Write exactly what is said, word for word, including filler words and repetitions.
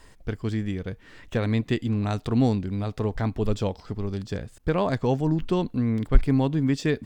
per così dire, chiaramente in un altro mondo, in un altro campo da gioco che quello del jazz. Però ecco, ho voluto mh, in qualche modo invece